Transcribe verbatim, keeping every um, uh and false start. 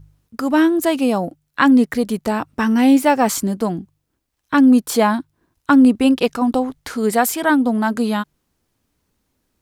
गोबां जायगायाव आंनि क्रेडिटआ बाङाइ जागासिनो दं। आं मिथिया आंनि बेंक एकाउन्टाव थोजासे रां दं ना गैया।